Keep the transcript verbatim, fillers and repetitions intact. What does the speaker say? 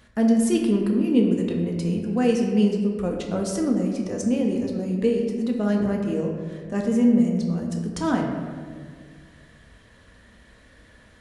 And in seeking communion with the divinity, the ways and means of approach are assimilated as nearly as may be to the divine ideal that is in men's minds at the time.